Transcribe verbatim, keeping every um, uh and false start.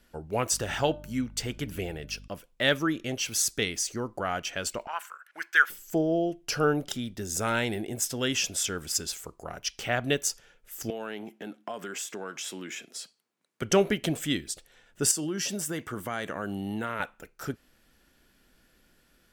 or wants to help you take advantage of every inch of space your garage has to offer with their full turnkey design and installation services for garage cabinets, flooring, and other storage solutions. But don't be confused. The solutions they provide are not the cookie